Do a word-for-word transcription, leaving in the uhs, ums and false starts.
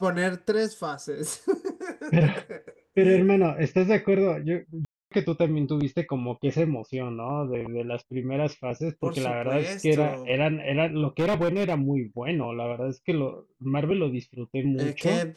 poner tres fases. Pero, pero hermano, ¿estás de acuerdo? Yo, yo creo que tú también tuviste como que esa emoción, ¿no? De, de las primeras fases, Por porque la verdad es que era, supuesto. eran, era, lo que era bueno era muy bueno. La verdad es que lo, Marvel lo disfruté Es mucho. que